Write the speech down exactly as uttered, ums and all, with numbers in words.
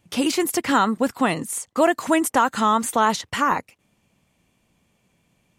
Occasions to come with Quince. Go to quince.com slash pack